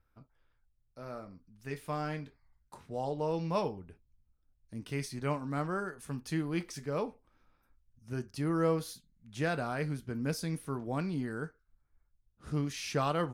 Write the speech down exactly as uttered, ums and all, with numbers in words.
um, they find Qualo Mode. In case you don't remember, from two weeks ago, the Duros Jedi who's been missing for one year, who shot a